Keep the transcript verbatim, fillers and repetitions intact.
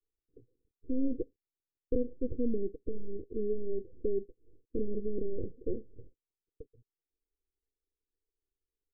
Nid yw'r dychymyg da i weld sydd yn arferol eto.